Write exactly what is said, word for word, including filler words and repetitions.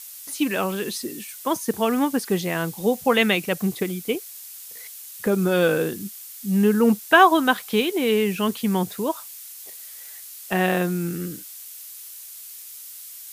Possible, alors je je je pense c'est probablement parce que j'ai un gros problème avec la ponctualité. Comme, heu, ne l'ont pas remarqué les gens qui m'entourent. Hem